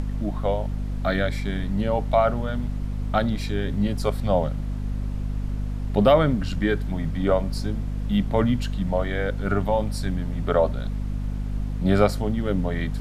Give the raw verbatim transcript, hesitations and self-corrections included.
ucho, a ja się nie oparłem, ani się nie cofnąłem. Podałem grzbiet mój bijącym i policzki moje rwącym mi brodę. Nie zasłoniłem mojej